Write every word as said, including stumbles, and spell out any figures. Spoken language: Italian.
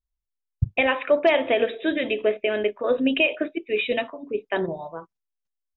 E la scoperta e lo studio di queste onde cosmiche costituisce una conquista nuova.